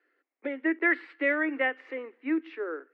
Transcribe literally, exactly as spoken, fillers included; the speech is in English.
I mean, they're staring that same future.